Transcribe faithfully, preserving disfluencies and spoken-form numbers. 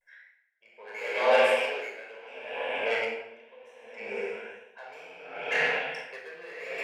Y podría yo haber sido de otra manera, en este sentido. A mí, depende de